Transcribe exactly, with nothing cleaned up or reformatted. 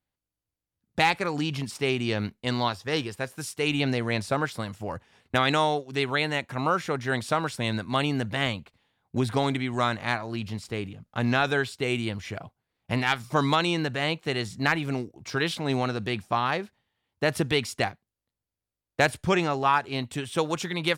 back at Allegiant Stadium in Las Vegas. That's the stadium they ran SummerSlam for. Now, I know they ran that commercial during SummerSlam that Money in the Bank was going to be run at Allegiant Stadium, another stadium show. And for Money in the Bank, that is not even traditionally one of the big five, that's a big step. That's putting a lot into. So what you're going to get